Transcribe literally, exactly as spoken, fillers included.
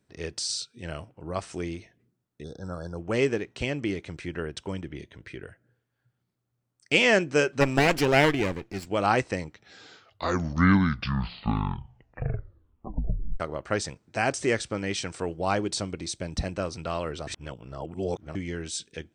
it's, you know, roughly, you know, in the way that it can be a computer, it's going to be a computer. And the, the modularity of it is what I think. I really do think. Talk about pricing. That's the explanation for why would somebody spend ten thousand dollars on no, no, no, two years